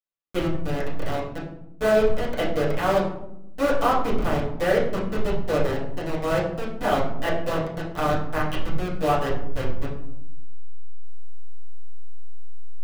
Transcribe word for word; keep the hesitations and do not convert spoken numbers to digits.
Rose and Edward Allen were occupied very comfortable quarters in a large hotel at one of our fashionable waters places.